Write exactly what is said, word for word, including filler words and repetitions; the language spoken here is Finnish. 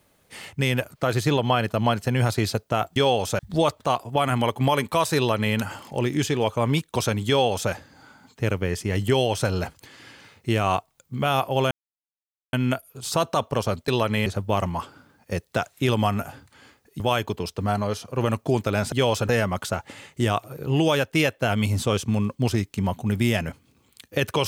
Niin taisi silloin mainita, mainitsen yhä siis, että Joose. Vuotta vanhemmalla, kun mä olin kasilla, niin oli ysiluokalla Mikkosen Joose. Terveisiä Jooselle. Ja mä olen sata prosentilla niin se varma, että ilman vaikutusta mä en olisi ruvennut kuuntelemaan Joosen D M X:ää. Ja luoja tietää, mihin se olisi mun musiikkimakuni vienyt. Et koska